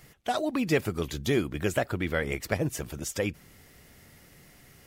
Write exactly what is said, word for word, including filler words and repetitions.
That would be difficult to do because that could be very expensive for the state.